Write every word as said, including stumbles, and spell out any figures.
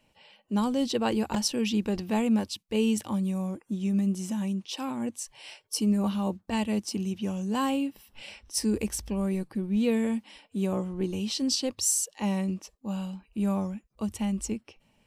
knowledge about your astrology, but very much based on your human design charts to know how better to live your life, to explore your career, your relationships, and, well, your authentic